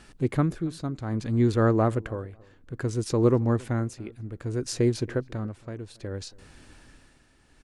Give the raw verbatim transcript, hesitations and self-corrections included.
They come through sometimes and use our lavatory because it's a little more fancy and because it saves a trip down a flight of stairs.